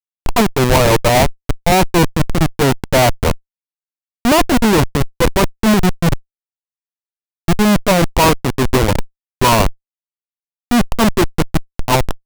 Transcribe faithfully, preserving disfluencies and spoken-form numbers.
a while back, also some pretty close backup. Nothing real, but what's in the inside part of the villa, Ron. He's something to the house